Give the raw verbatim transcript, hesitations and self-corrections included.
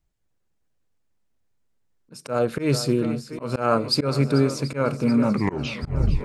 Está difícil. O sea, sí o sí tuviste que haber tenido una relación.